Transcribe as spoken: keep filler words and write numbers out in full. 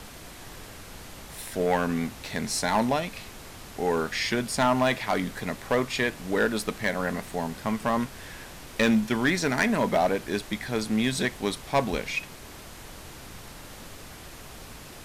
form can sound like, or should sound like, how you can approach it, where does the panorama form come from. And the reason I know about it is because music was published.